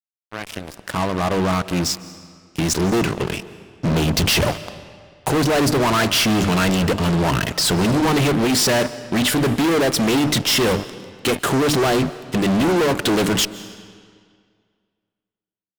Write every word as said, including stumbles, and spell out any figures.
The Colorado Rockies is literally made to chill. Coors Light is the one I choose when I need to unwind. So when you want to hit reset, reach for the beer that's made to chill. Get Coors Light in the new look delivered